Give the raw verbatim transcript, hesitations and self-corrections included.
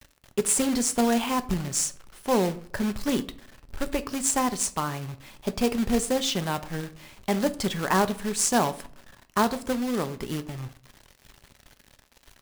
It seemed as though a happiness, full, complete, perfectly satisfying, had taken possession of her and lifted her out of herself, out of the world even.